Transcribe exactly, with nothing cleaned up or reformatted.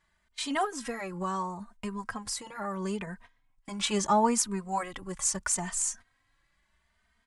She knows very well it will come sooner or later, and she is always rewarded with success.